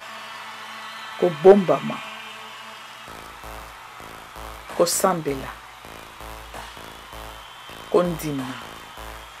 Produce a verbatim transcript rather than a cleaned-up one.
kobombama kosambela kondima